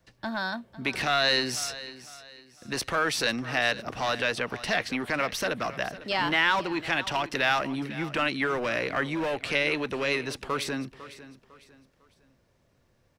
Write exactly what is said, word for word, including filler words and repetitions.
Uh-huh. uh-huh. Because this person had apologized over text, and you were kind of upset about that. Yeah. Now that we've kind of talked it out and you've, you've done it your way, are you okay with the way that this person